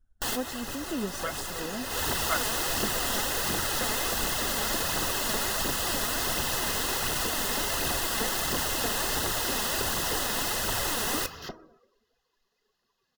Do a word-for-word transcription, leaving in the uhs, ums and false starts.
What do you think of your festival?